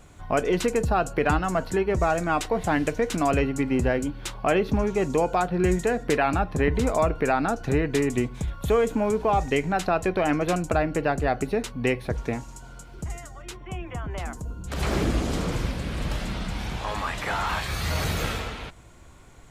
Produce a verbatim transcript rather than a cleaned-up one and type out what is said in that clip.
और इसी के साथ पिराना मछली के बारे में आपको साइंटिफिक नॉलेज भी दी जाएगी। और इस मूवी के दो पार्ट रिलीज है, पिराना थ्री डी और पिराना थ्री डी डी। सो इस मूवी को आप देखना चाहते हो तो अमेजॉन प्राइम पे जाके आप इसे देख सकते हैं।